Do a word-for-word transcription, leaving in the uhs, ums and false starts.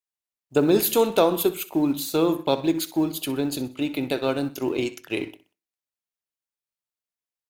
The Millstone Township Schools serve public school students in pre-kindergarten through eighth grade.